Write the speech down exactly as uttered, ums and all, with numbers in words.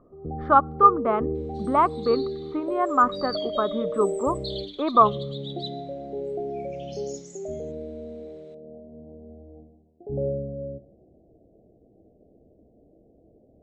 সপ্তম Dan black belt senior master উপাধির যোগ্য এবং